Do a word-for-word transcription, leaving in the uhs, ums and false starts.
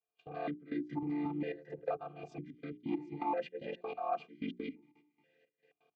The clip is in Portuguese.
Aí, por isso, realmente, tratamento sempre foi isso. Eu acho que a gente tem, eu acho que a gente tem.